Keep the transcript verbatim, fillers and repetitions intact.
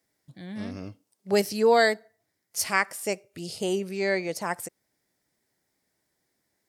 Mm-hmm. Mm-hmm. With your toxic behavior, your toxic